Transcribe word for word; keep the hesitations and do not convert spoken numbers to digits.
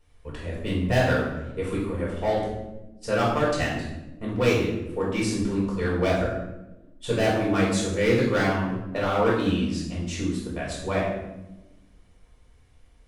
Would have been better if we could have halted, set up our tent, and waited for decently clear weather, so that we might survey the ground at our ease and choose the best way.